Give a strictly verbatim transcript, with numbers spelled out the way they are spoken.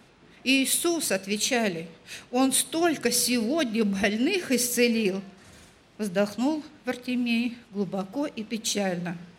И Иисус отвечали: Он столько сегодня больных исцелил. Вздохнул Вартимей глубоко и печально.